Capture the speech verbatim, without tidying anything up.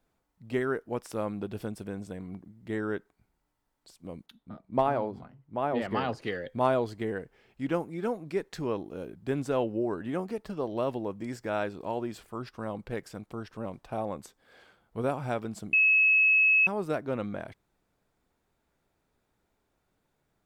Garrett, what's um the defensive end's name? Garrett um, Miles oh Miles yeah Garrett. Myles Garrett. Myles Garrett. You don't you don't get to a uh, Denzel Ward. You don't get to the level of these guys with all these first round picks and first round talents without having some. How is that going to mesh?